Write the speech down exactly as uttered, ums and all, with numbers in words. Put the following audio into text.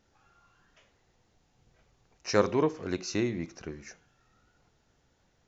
чардуров алексей викторович